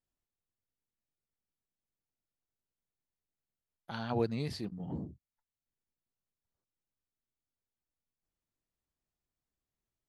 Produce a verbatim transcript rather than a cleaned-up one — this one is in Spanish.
Ah, buenísimo.